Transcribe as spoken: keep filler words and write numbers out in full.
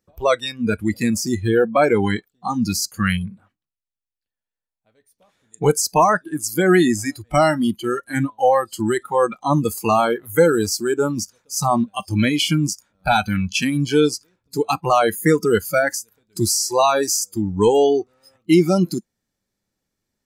plugin that we can see here, by the way, on the screen. With Spark, it's very easy to parameter and or to record on the fly various rhythms, some automations, pattern changes, to apply filter effects, to slice, to roll, even to